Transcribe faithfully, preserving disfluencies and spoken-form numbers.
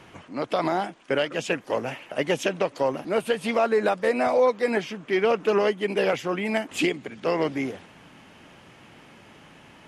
No está mal, pero hay que hacer colas, hay que hacer dos colas. No sé si vale la pena o que en el surtidor te lo echen de gasolina siempre, todos los días.